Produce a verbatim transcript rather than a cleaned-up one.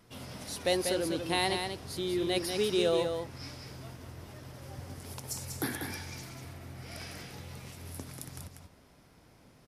Spencer the Mechanic. See you next video.